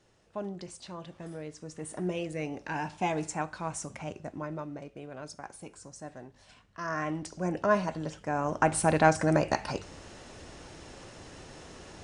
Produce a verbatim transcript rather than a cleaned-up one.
fondest childhood memories was this amazing uh, fairy tale castle cake that my mum made me when I was about six or seven. And when I had a little girl, I decided I was going to make that cake.